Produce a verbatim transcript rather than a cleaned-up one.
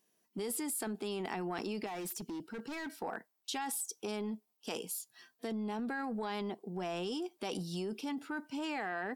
This is something I want you guys to be prepared for, just in case. The number one way that you can prepare